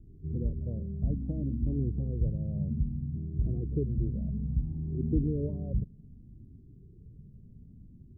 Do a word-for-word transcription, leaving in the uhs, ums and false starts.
to that point. I tried it so many times on my own, and I couldn't do that. It took me a while.